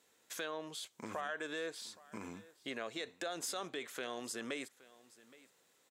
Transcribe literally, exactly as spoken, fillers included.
films mm-hmm. prior to this. Mm-hmm. You know, he had done some big films and made